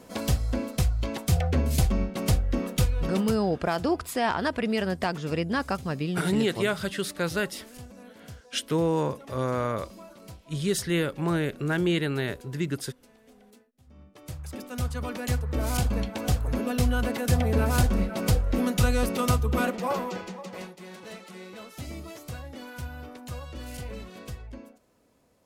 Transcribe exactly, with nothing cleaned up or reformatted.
ГМО-продукция, она примерно так же вредна, как мобильный телефон. Нет, я хочу сказать, что э, если мы намерены двигаться...